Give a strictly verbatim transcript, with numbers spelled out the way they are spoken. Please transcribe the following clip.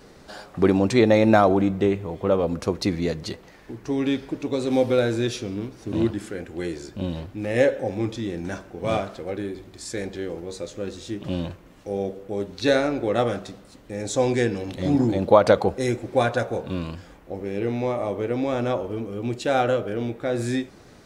buli muntu yena yena awulidde okulaba mu Top T V yajje tuli tukoze mobilization through mm. different ways mm. naye omuntu yenna kuba tewali sente obosasula kiki mm. ojja ng'olaba nti ensonga eno nkulu enkwatako ekukwatako mm. obeere mwana obeere mukyala obeere mukazi